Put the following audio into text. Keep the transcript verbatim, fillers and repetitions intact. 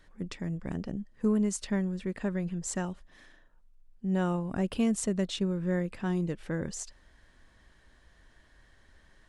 returned Brandon, who in his turn was recovering himself. "No, I can't say that you were very kind at first."